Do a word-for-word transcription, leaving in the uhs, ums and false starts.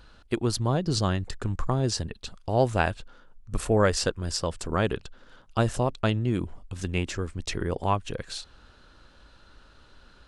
It was my design to comprise in it all that, before I set myself to write it, I thought I knew of the nature of material objects.